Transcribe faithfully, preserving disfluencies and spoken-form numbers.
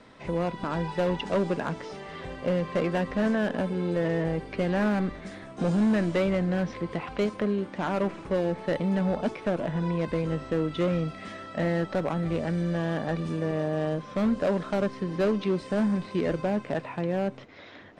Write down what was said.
حوار مع الزوج أو بالعكس. فإذا كان الكلام مهما بين الناس لتحقيق التعارف فإنه أكثر أهمية بين الزوجين، طبعا لأن الصمت أو الخرس الزوجي يساهم في إرباك الحياة